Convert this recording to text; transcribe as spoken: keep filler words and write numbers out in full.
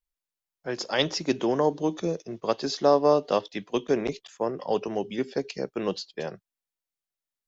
Als einzige Donaubrücke in Bratislava darf die Brücke nicht von Automobilverkehr benutzt werden.